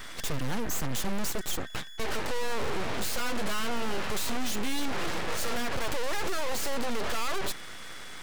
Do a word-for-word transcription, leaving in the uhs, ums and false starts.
вчера совершенно случайно. Kako vsak dan po službi se najprej pojedla, usedem v kavč.